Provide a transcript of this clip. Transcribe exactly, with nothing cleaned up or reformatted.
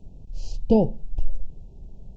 Stopp.